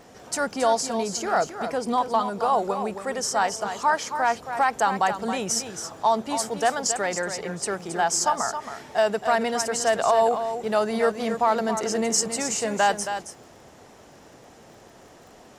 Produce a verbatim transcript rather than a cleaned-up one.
Turkey also needs Europe, because not long ago, when we criticized the harsh crack crackdown by police on peaceful demonstrators in Turkey last summer, uh, the Prime Minister said, oh, you know, the European Parliament is an institution that